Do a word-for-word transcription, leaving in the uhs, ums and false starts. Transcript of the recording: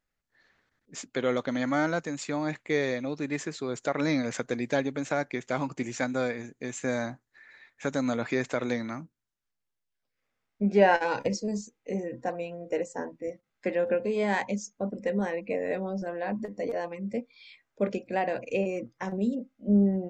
S- Pero lo que me llamaba la atención es que no utilice su Starlink, el satelital. Yo pensaba que estaban utilizando e- esa, esa tecnología de Starlink, ¿no? Ya, eso es eh, también interesante, pero creo que ya es otro tema del que debemos hablar detalladamente, porque claro, eh, a mí